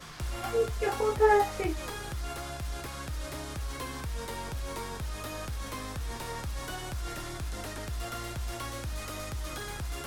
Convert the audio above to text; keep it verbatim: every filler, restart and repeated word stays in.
Que acontece?